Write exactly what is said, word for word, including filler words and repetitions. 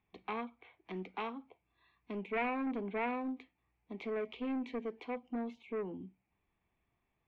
up and up, and round and round, until I came to the topmost room.